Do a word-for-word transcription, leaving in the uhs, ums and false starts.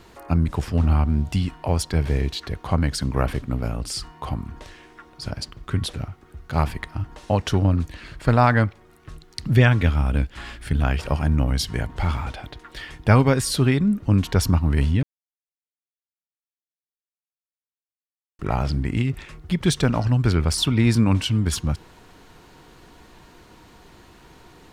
am Mikrofon haben, die aus der Welt der Comics und Graphic Novels kommen. Das heißt Künstler, Grafiker, Autoren, Verlage, wer gerade vielleicht auch ein neues Werk parat hat. Darüber ist zu reden und das machen wir hier. blasen punkt de gibt es dann auch noch ein bisschen was zu lesen und ein bisschen was